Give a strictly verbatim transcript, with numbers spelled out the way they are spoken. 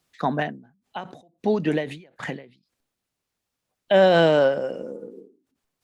quand même, à propos de la vie après la vie. Euh,